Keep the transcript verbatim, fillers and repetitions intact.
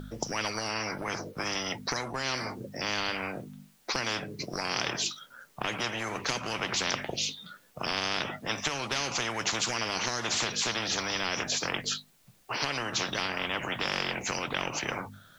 went along with the program and printed lies. I'll give you a couple of examples. Uh, in Philadelphia, which was one of the hardest hit cities in the United States, hundreds are dying every day in Philadelphia.